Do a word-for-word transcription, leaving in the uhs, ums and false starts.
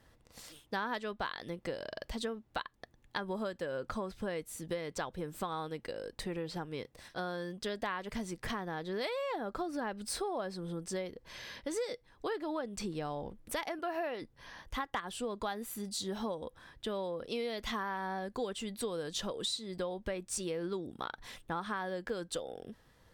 然后他就把那个他就把安伯赫的 cosplay 慈悲的照片放到那个 Twitter 上面，嗯，就是大家就开始看啊，就是哎、欸、cos 还不错啊，什么什么之类的。可是我有个问题哦，在 Amber Heard 他打输了官司之后，就因为他过去做的丑事都被揭露嘛，然后他的各种